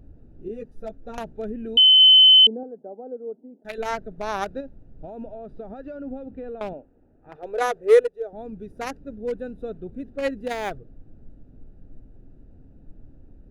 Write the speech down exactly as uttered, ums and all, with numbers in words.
एक सप्ताह पहिलू डबल रोटी खैलाक बाद हम असहज अनुभव केलहुँ आ हमरा भेल जे हम विषाक्त भोजन सँ दुखित पड़ि जायब।